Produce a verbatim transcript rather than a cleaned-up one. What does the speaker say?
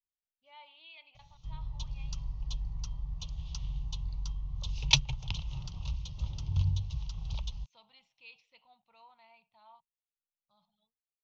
E aí a ligação tá ruim, hein? Sobre o skate que você comprou, né, e tal. Aham.